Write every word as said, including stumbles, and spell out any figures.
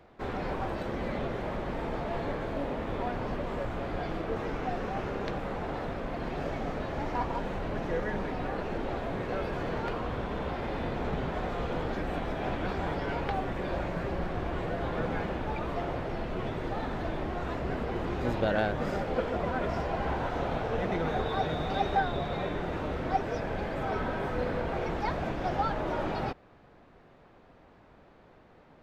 This is badass.